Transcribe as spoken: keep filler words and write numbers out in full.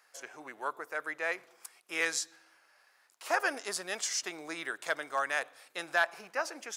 who we work with every day, is Kevin is an interesting leader, Kevin Garnett, in that he doesn't just